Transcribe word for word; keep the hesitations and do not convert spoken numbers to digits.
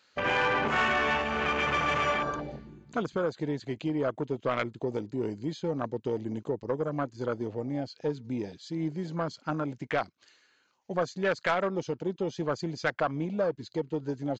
Καλησπέρα κυρίες και κύριοι, ακούτε το αναλυτικό δελτίο ειδήσεων από το ελληνικό πρόγραμμα της ραδιοφωνίας ες μπι ες. Οι ειδήσεις μας αναλυτικά. Ο βασιλιάς Κάρολος ο Τρίτος, η βασίλισσα Καμίλα επισκέπτονται την